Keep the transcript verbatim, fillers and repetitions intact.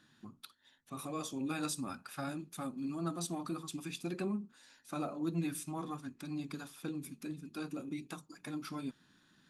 فخلاص والله لا اسمعك فاهم. فمن وانا بسمعه كده خلاص مفيش ترجمة. فلا ودني في مرة في التانية كده، في فيلم في التاني في التالت لا بيتاخد الكلام شوية.